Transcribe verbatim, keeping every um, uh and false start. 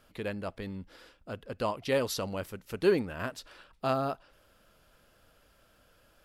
could end up in a, a dark jail somewhere for, for doing that. Uh,